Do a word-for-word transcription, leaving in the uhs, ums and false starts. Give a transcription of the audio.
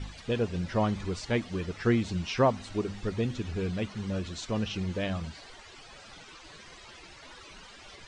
better than trying to escape where the trees and shrubs would have prevented her making those astonishing bounds.